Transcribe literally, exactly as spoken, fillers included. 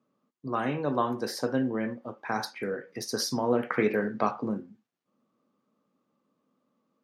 Lying along the southern rim of Pasteur is the smaller crater Vauquelin.